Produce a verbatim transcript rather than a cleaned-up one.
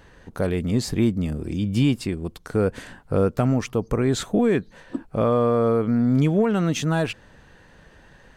поколения, и среднего, и дети, вот к тому, что происходит, невольно начинаешь